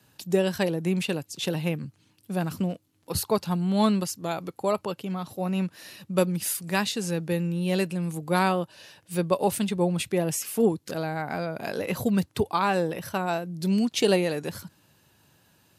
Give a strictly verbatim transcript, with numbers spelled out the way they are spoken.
דרך הילדים של, שלהם. ואנחנו עוסקות המון בכל הפרקים האחרונים במפגש הזה בין ילד למבוגר, ובאופן שבו הוא משפיע על הספרות, על, ה, על, על איך הוא מתועל, איך הדמות של הילד, איך